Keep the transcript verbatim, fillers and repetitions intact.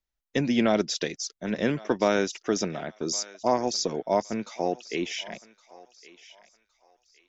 In the United States, an improvised prison knife is also often called a shank.